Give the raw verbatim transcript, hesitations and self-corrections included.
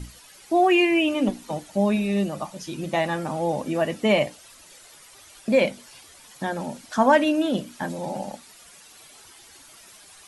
こういう犬のこういうのが欲しいみたいなのを言われて、で、あの、代わりに、あの、